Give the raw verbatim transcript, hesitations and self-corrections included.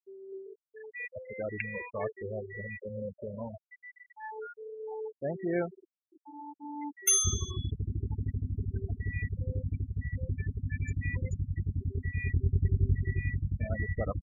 I forgot even what sauce they have. What's going on? Thank you. And I just got a